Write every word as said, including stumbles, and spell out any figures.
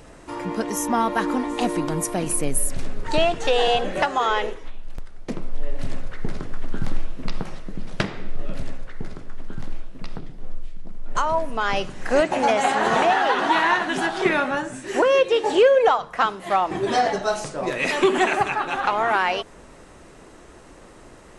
Can put the smile back on everyone's faces. Get in, come on. Oh my goodness me! Yeah, there's a few of us. Where did you lot come from? We met at the bus stop. Yeah, yeah. All right.